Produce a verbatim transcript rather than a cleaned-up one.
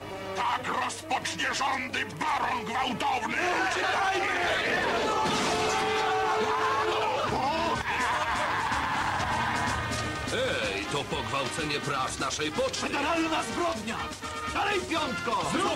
Tak rozpocznie rządy baron gwałtowny! Uciekajmy! Ej, to pogwałcenie praw naszej poczty! Federalna zbrodnia! Dalej, piątko!